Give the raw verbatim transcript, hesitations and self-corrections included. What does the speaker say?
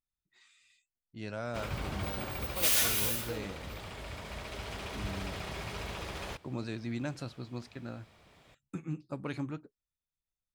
Y era como juegos de, mm, como de adivinanzas, pues más que nada. O por ejemplo,